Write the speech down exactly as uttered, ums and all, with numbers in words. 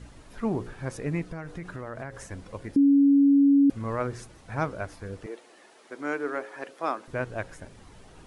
Truth has any particular accent of its own. Moralists have asserted the murderer had found that accent.